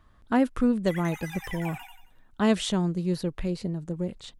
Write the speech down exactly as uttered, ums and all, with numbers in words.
I have proved the right of the poor. I have shown the usurpation of the rich.